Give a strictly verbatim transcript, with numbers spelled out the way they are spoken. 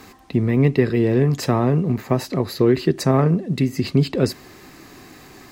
Die Menge der reellen Zahlen umfasst auch solche Zahlen, die sich nicht als